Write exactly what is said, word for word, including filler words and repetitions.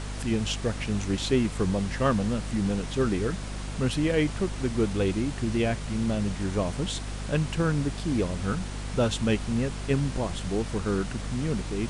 the instructions received from Moncharmin a few minutes earlier, Mercier took the good lady to the acting manager's office and turned the key on her, thus making it impossible for her to communicate